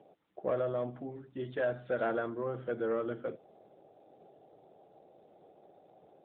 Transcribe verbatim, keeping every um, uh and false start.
کوالالامپور یکی از سه قلمرو فدرال فدرال